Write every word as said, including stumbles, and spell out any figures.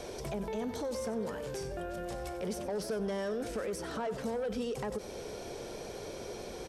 and ample sunlight. It is also known for its high-quality agriculture.